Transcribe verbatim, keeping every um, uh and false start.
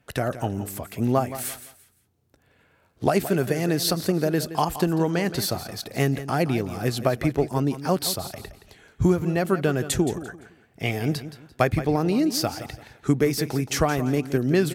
our own fucking life. Life in a van is something that is often romanticized and idealized by people on the outside who have never done a tour, and by people on the inside who basically try and make their mis-